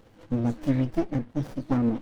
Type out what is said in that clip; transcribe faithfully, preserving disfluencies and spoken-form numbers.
les activités implicitement.